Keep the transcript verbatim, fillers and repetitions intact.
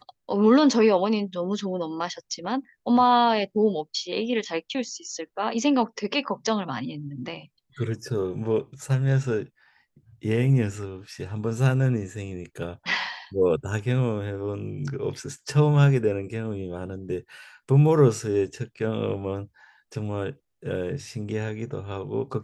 어, 물론 저희 어머니는 너무 좋은 엄마셨지만 엄마의 도움 없이 아기를 잘 키울 수 있을까? 이 생각 되게 걱정을 많이 했는데 그렇죠. 뭐 살면서 여행 연습 없이 한 번 사는 인생이니까 뭐 다 경험해본 거 없어서 처음 하게 되는 경험이 많은데 부모로서의 첫 경험은 정말 어, 신기하기도 하고